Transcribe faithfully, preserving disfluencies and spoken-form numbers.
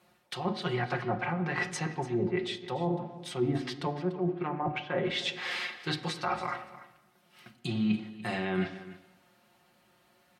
To, co ja tak naprawdę chcę powiedzieć, to, co jest tą rzeczą, która ma przejść, to jest postawa. I e,